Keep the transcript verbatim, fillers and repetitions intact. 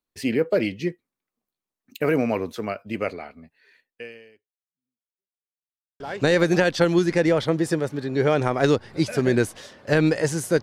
Silvio a Parigi e avremo modo insomma di parlarne. Eh... Naja, wir sind halt schon Musiker, die auch schon ein bisschen was mit den Gehören haben. Also ich zumindest. Ähm, es ist